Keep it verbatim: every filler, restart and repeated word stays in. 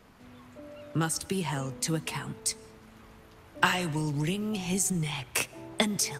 must be held to account. I will wring his neck until